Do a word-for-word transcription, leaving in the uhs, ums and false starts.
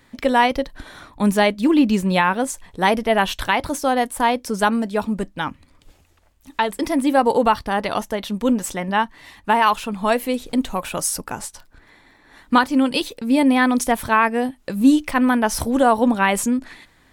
geleitet und seit Juli diesen Jahres leitet er das Streitressort der Zeit zusammen mit Jochen Büttner. Als intensiver Beobachter der ostdeutschen Bundesländer war er auch schon häufig in Talkshows zu Gast. Martin und ich, wir nähern uns der Frage, wie kann man das Ruder rumreißen,